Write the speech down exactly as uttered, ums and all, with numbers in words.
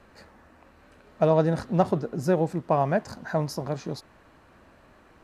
الوغ غادي ناخد زيرو في البارامتر، نحاول نصغر شويه